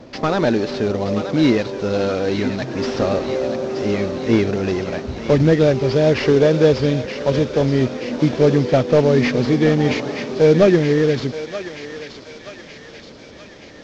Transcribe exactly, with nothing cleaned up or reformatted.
Már nem először van itt, miért uh, jönnek vissza év, évről évre? Hogy megjelent az első rendezvény, azért, ami itt vagyunk, tehát tavaly is, az idén is, uh, nagyon jól érezzük.